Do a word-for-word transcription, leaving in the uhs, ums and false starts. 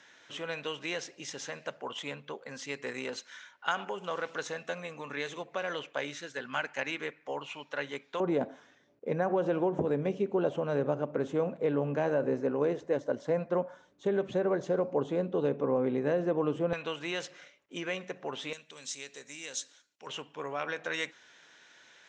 en dos días y sesenta por ciento en siete días. Ambos no representan ningún riesgo para los países del Mar Caribe por su trayectoria. En aguas del Golfo de México, la zona de baja presión elongada desde el oeste hasta el centro, se le observa el cero por ciento de probabilidades de evolución en dos días y veinte por ciento en siete días por su probable trayectoria.